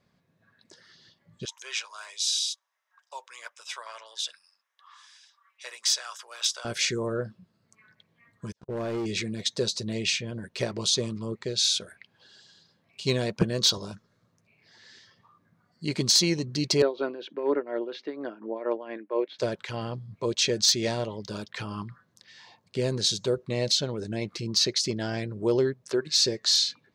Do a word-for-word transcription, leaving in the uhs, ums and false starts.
Just visualize opening up the throttles and heading southwest offshore with Hawaii as your next destination, or Cabo San Lucas, or Kenai Peninsula. You can see the details on this boat on our listing on waterline boats dot com, boatshed seattle dot com. Again, this is Dirk Nansen with a nineteen sixty-nine Willard thirty-six